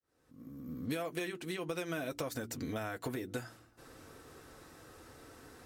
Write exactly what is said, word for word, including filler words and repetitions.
Vi, har, vi, har gjort, vi jobbade med ett avsnitt med covid.